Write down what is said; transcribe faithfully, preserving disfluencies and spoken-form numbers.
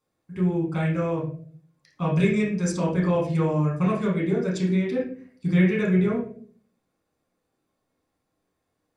to kind of uh, bring in this topic of your one of your videos that you created. You created a video.